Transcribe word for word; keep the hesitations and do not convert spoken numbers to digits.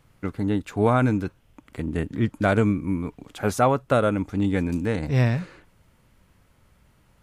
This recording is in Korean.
굉장히 좋아하는 듯 이제 나름 잘 싸웠다라는 분위기였는데 예.